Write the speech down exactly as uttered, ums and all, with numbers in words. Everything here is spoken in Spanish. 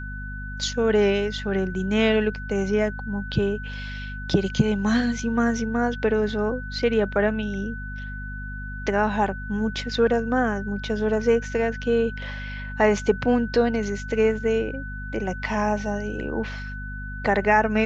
sobre, sobre el dinero, lo que te decía, como que quiere que dé más y más y más, pero eso sería para mí trabajar muchas horas más, muchas horas extras que a este punto, en ese estrés de, de la casa, de uf, cargarme